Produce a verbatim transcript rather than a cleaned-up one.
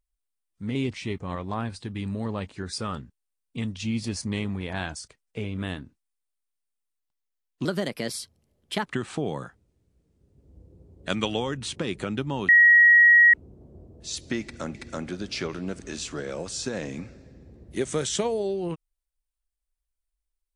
May it shape our lives to be more like your Son. In Jesus' name we ask, Amen. Leviticus chapter four. And the Lord spake unto Moses, Speak un unto the children of Israel, saying, If a soul